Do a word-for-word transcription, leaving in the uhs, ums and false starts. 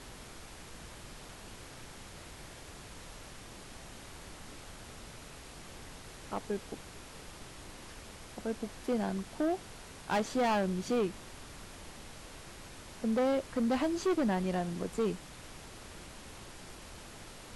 밥을 볶, 밥을 볶진 않고, 아시아 음식. 근데, 근데 한식은 아니라는 거지?